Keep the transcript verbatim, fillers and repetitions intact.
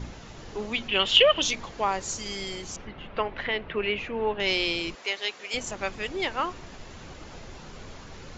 Oui, bien sûr, j'y crois. Si, si tu t'entraînes tous les jours et t'es régulier, ça va venir, hein.